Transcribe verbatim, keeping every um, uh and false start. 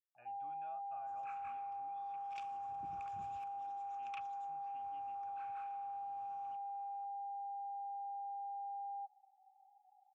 Elle donna à l'Empire russe de nombreux généraux et conseillers d'État.